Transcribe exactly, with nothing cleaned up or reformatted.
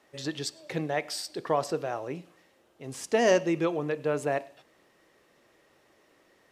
that just connects across a valley. Instead, they built one that does that